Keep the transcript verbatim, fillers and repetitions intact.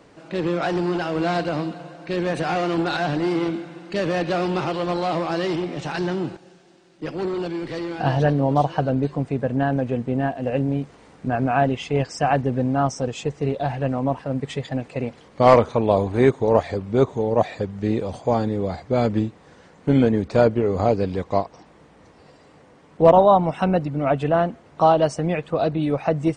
كيف يعلمون أولادهم، كيف يتعاونون مع أهليهم، كيف يدعون ما حرم الله عليهم، يتعلمون. يقول النبي الكريم أهلا ومرحبا بكم في برنامج البناء العلمي مع معالي الشيخ سعد بن ناصر الشثري. أهلا ومرحبا بك شيخنا الكريم. بارك الله فيك وأرحب بك وأرحب بأخواني وأحبابي ممن يتابع هذا اللقاء. وروى محمد بن عجلان قال: سمعت أبي يحدث